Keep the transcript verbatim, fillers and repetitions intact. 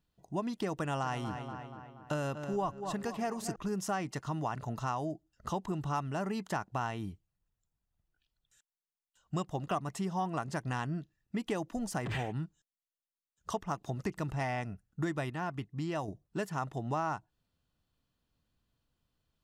ว่ามิเกลเป็นอะไรเออพวกฉันก็แค่รู้สึกคลื่นไส้จากคำหวานของเขาเขาพึมพำและรีบจากไปเมื่อผมกลับมาที่ห้องหลังจากนั้นมิเกลพุ่งใส่ผมเขาผลักผมติดกำแพงด้วยใบหน้าบิดเบี้ยวและถามผมว่า